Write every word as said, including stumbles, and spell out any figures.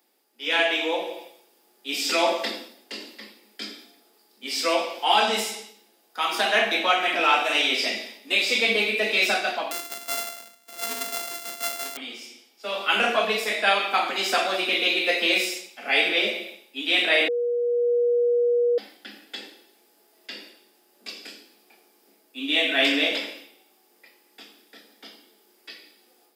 D R D O, ISRO, ISRO, all this comes under departmental organization. Next you can take it the case of the public companies. So under public sector companies, suppose you can take it the case Railway, Indian Railway, Indian Railway,